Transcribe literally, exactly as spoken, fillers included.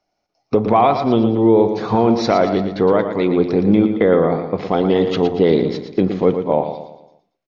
The Bosman rule coincided directly with a new era of financial gains in football.